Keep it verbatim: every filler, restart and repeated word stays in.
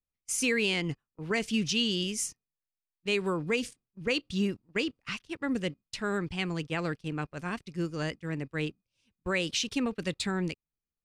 Syrian refugees. They were rape, rape you, rape. I can't remember the term Pamela Geller came up with. I'll have to Google it during the break. break. She came up with a term that